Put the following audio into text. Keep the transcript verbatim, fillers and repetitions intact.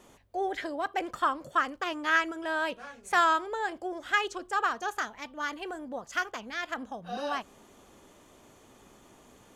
กูถือว่าเป็นของขวัญแต่งงานมึงเลยสองหมื่นกูให้ชุดเจ้าบ่าวเจ้าสาวแอดวานซ์ให้มึงบวกช่างแต่งหน้าทำผมด้วย